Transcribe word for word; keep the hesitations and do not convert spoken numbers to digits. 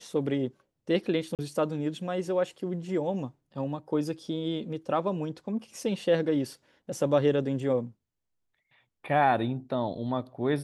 sobre ter clientes nos Estados Unidos, mas eu acho que o idioma é uma coisa que me trava muito. Como que você enxerga isso, essa barreira do idioma? Cara, então, uma coisa